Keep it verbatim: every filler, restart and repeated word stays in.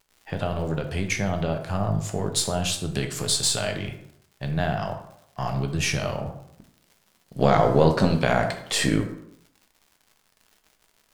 head on over to patreon.com forward slash the Bigfoot Society. And now, on with the show. Wow, welcome back to